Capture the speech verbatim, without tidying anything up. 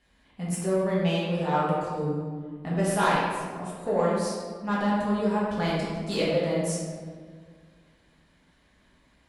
and still remain without a clue. And besides, of course, not until you have planted the evidence